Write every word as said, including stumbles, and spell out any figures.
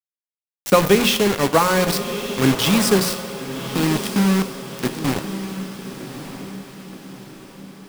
Salvation arrives when Jesus came to the kingdom.